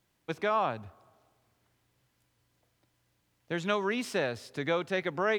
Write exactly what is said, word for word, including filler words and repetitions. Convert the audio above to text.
with God. There's no recess to go take a break